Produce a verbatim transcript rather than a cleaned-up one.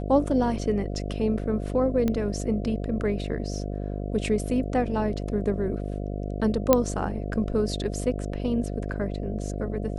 All the light in it came from four windows in deep embrasures, which received their light through the roof, and a bullseye composed of six panes with curtains over the